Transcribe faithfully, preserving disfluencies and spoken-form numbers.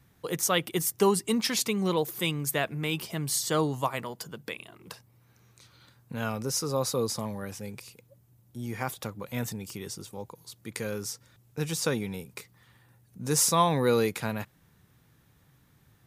It's like it's those interesting little things that make him so vital to the band. Now, this is also a song where I think you have to talk about Anthony Kiedis' vocals because they're just so unique. This song really kind of